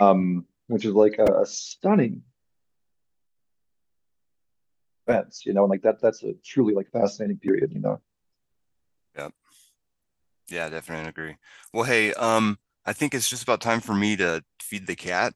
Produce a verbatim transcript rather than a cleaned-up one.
um, which is like a, a stunning events, you know, and like that that's a truly like fascinating period, you know. Yeah. Yeah, definitely agree. Well, hey, um, I think it's just about time for me to feed the cat.